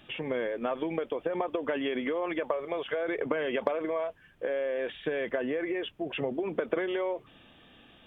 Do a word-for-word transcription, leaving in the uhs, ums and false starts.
να δούμε το θέμα των καλλιεργειών, για, χάρη, για παράδειγμα ε, σε καλλιέργειες που χρησιμοποιούν πετρέλαιο